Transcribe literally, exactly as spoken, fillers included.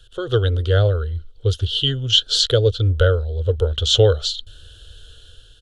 Further in the gallery was the huge skeleton barrel of a Brontosaurus.